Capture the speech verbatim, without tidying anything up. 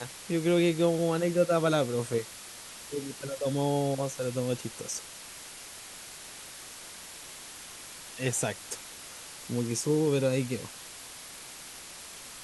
Yo creo que como anécdota para la profe. Se lo tomó, se lo tomó chistoso. Exacto. Como que subo, pero ahí quedó.